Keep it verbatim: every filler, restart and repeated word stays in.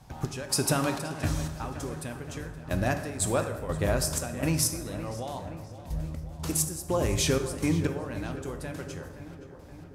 Projects atomic time, outdoor temperature, and that day's weather forecast on any ceiling or wall. Its display shows indoor and outdoor temperature,